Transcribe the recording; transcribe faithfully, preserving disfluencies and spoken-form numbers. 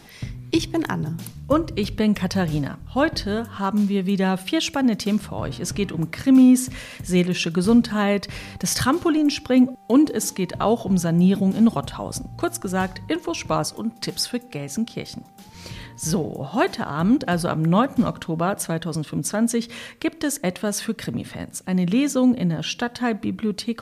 Ich bin Anne. Und ich bin Katharina. Heute haben wir wieder vier spannende Themen für euch. Es geht um Krimis, seelische Gesundheit, das Trampolinspringen und es geht auch um Sanierung in Rotthausen. Kurz gesagt, Infos, Spaß und Tipps für Gelsenkirchen. So, heute Abend, also am neunten Oktober zweitausendfünfundzwanzig, gibt es etwas für Krimi-Fans. Eine Lesung in der Stadtteilbibliothek